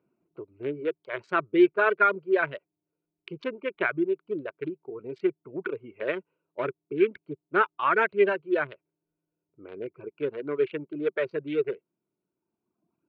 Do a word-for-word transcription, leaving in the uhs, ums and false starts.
तुमने ये कैसा बेकार काम किया है। किचन के कैबिनेट की लकड़ी कोने से टूट रही है और पेंट कितना आड़ा टेढ़ा किया है। मैंने घर के रेनोवेशन के लिए पैसे दिए थे।